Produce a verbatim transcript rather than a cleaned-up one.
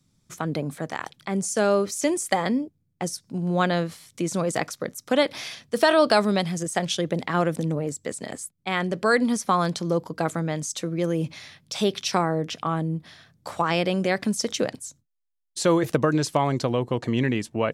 funding for that. And so since then, as one of these noise experts put it, the federal government has essentially been out of the noise business. And the burden has fallen to local governments to really take charge on quieting their constituents. So if the burden is falling to local communities, what